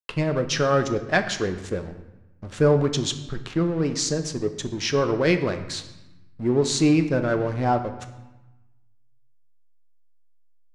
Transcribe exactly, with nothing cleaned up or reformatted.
camera charged with X-ray film, a film which is peculiarly sensitive to the shorter wavelengths, you will see that I will have a